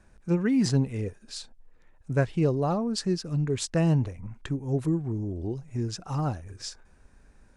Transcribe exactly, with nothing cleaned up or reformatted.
The reason is that he allows his understanding to overrule his eyes.